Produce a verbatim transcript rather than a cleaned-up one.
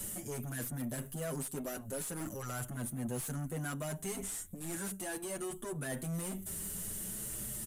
एक मैच में डक किया, उसके बाद दस रन और लास्ट मैच में दस रन पे नाबाद थे। नीरज त्यागी दोस्तों बैटिंग में